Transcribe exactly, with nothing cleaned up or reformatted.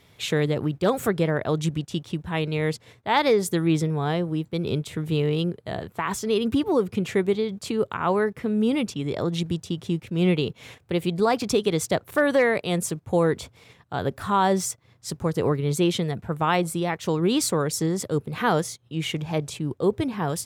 sure that we don't forget our L G B T Q pioneers. That is the reason why we've been interviewing uh, fascinating people who've contributed to our community, the L G B T Q community. But if you'd like to take it a step further and support uh, the cause, support the organization that provides the actual resources, Open House, you should head to open house